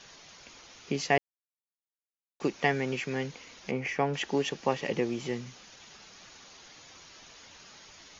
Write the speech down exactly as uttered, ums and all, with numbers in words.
he cited good time management and strong school support as the reasons